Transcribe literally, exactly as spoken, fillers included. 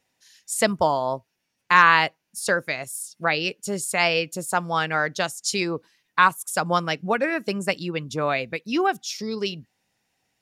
simple at surface, right? To say to someone or just to ask someone, like, what are the things that you enjoy? But you have truly